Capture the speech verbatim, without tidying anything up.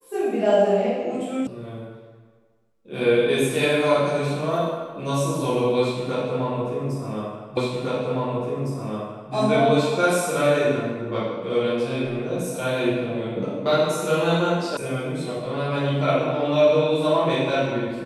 Biraz hani uç uç. Evet. Ee, eski ev arkadaşıma nasıl zorla bulaşık yıkattığımı anlatayım mı sana? Bulaşık yıkattığımı anlatayım mı sana? Bizde Anlat. bulaşıklar sırayla yıkanıyordu. Bak öğrenci evinde sırayla yıkanıyordu. Ben sıramı hemen istemedim, hiç noktamı hemen yıkardım. Onlar da olduğu zaman beklerdim bir iki